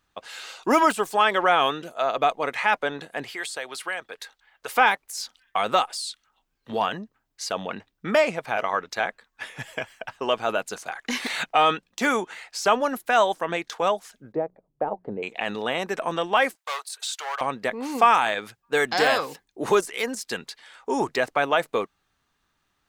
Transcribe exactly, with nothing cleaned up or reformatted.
Rumors were flying around uh, about what had happened, and hearsay was rampant. The facts are thus. One, someone may have had a heart attack. I love how that's a fact. Um, two, someone fell from a twelfth deck balcony and landed on the lifeboats stored on deck Ooh. five. Their death oh. was instant. Ooh, death by lifeboat.